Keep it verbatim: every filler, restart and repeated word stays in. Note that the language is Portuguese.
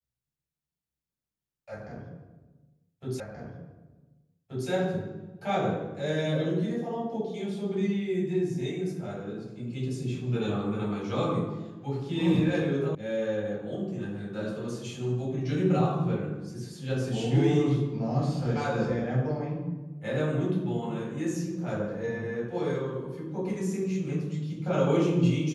Tudo certo? Tudo certo? Cara, é, eu queria falar um pouquinho sobre desenhos, cara, que, que a gente assistiu quando era, quando era mais jovem, porque, Hum. velho, eu tava, é, ontem, na realidade, eu tava assistindo um pouco de Johnny Bravo, velho. Não sei se você já assistiu Ô, e, nossa, esse cara, desenho era bom, hein? era muito bom, né? E assim, cara, Muito bom. é, pô, eu, eu fico com aquele sentimento de que, cara, hoje em dia